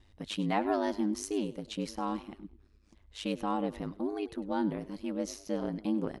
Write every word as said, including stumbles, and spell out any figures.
but she never let him see that she saw him. She thought of him only to wonder that he was still in England.